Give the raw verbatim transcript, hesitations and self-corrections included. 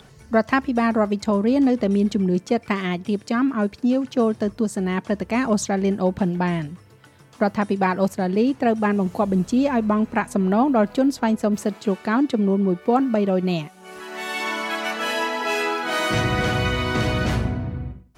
រដ្ឋាភិបាលរដ្ឋ Victoria នៅតែមានជំនឿចិត្តថាអាចរៀបចំឲ្យភ្ញៀវចូលទៅទស្សនាព្រឹត្តិការណ៍ Australian Open បានរដ្ឋាភិបាលអូស្ត្រាលីត្រូវបានបង្គាប់បញ្ជាឲ្យបង់ប្រាក់សំណងដល់ជនស្វែងសុំសិទ្ធិជ្រកកោនចំនួនone thousand three hundredនាក់